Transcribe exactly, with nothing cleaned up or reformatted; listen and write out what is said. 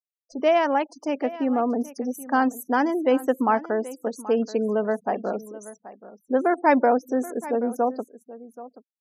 Today, I'd like to take a few moments to discuss non-invasive markers for staging liver fibrosis. Liver fibrosis is the result of